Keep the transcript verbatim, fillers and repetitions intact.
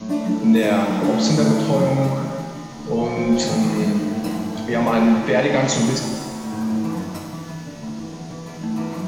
Naja, grob in der Betreuung und ähm, wir haben einen Werdegang so ein bisschen